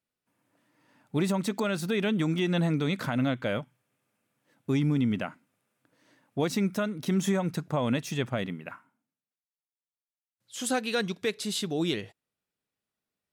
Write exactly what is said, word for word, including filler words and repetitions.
우리 정치권에서도 이런 용기 있는 행동이 가능할까요? 의문입니다. 워싱턴 김수형 특파원의 취재 파일입니다. 수사기간 육백칠십오 일